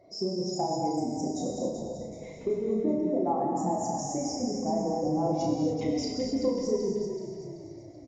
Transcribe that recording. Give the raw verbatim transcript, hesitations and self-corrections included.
service failures, et cetera, et cetera. The Democratic Alliance has successfully tabled a motion which its critical citizens